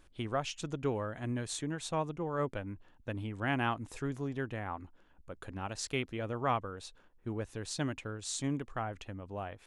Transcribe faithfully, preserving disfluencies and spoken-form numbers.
He rushed to the door, and no sooner saw the door open than he ran out and threw the leader down, but could not escape the other robbers, who with their scimitars soon deprived him of life.